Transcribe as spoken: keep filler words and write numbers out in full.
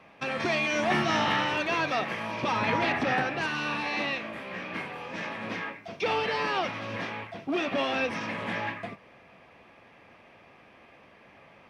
Bring her along, I'm a pirate tonight. Going out with the boys.